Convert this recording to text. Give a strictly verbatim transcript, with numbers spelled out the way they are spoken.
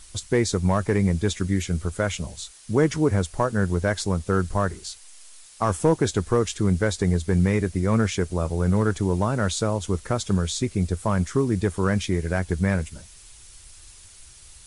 Space of marketing and distribution professionals, Wedgwood has partnered with excellent third parties. Our focused approach to investing has been made at the ownership level in order to align ourselves with customers seeking to find truly differentiated active management.